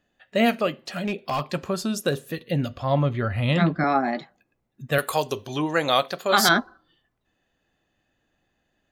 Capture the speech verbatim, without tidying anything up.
They have like tiny octopuses that fit in the palm of your hand. Oh, God. They're called the blue ring octopus. Uh-huh.